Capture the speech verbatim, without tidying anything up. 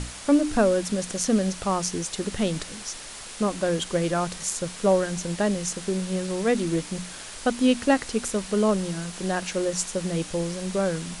From the poets Mister Symonds passes to the painters, not those great artists of Florence and Venice of whom he has already written, but the eclectics of Bologna, the naturalists of Naples and Rome.